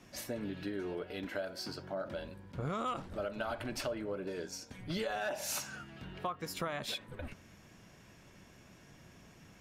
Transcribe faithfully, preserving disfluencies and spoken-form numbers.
thing to do in Travis's apartment, uh. but I'm not going to tell you what it is. Yes! Fuck this trash.